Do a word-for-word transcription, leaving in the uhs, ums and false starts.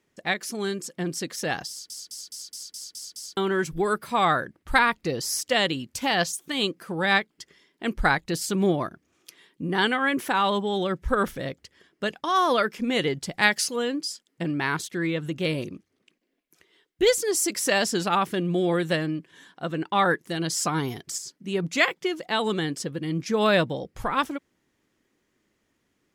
excellence, and success. Owners work hard, practice, study, test, think, correct, and practice some more. None are infallible or perfect, but all are committed to excellence and mastery of the game. Business success is often more than of an art than a science. The objective elements of an enjoyable, profitable